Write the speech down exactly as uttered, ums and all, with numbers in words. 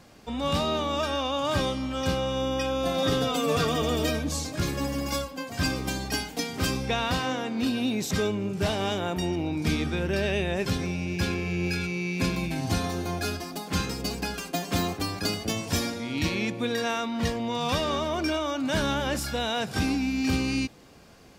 Μόνος κανείς κοντά μου μη βρεθεί, δίπλα μου μόνο να σταθεί.